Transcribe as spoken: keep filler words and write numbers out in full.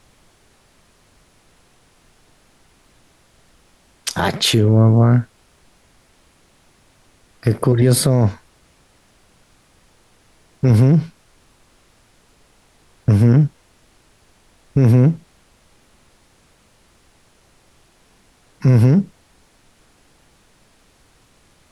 Ah, Chihuahua. Qué curioso. Ujú, ujú, ujú, ujú.